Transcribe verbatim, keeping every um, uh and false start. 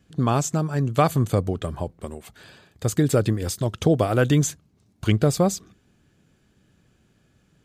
Maßnahmen ein Waffenverbot am Hauptbahnhof. Das gilt seit dem ersten Oktober. Allerdings, bringt das was?